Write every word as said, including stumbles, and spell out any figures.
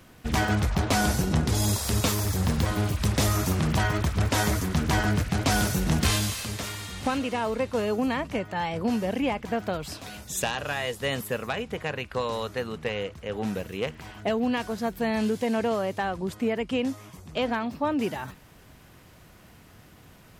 Joan dira aurreko egunak eta egun berriak datoz. Zaharra ez den zerbait ekarriko ote dute egun berriek? Egunak osatzen duten oro eta guztiarekin, egan joan dira.